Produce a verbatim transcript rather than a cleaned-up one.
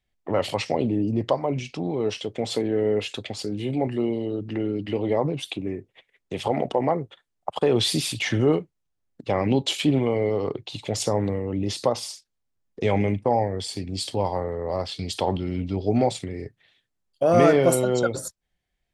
Ouais, franchement, il est, il est pas mal du tout. Euh, Je te conseille, euh, je te conseille vivement de le, de le, de le regarder parce qu'il est, il est vraiment pas mal. Après aussi, si tu veux, il y a un autre film euh, qui concerne euh, l'espace et en même temps, euh, c'est une histoire, euh, ah, c'est une histoire de, de romance, mais, Ah, mais euh, Passengers.